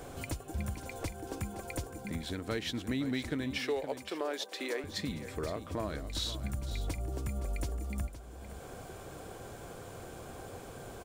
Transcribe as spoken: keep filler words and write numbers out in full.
These innovations mean we can ensure optimized T A T for our clients.